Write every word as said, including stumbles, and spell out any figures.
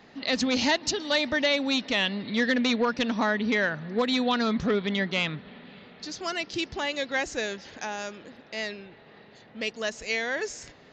As we head to Labor Day weekend, you're going to be working hard here. What do you want to improve in your game? Just want to keep playing aggressive um, and make less errors.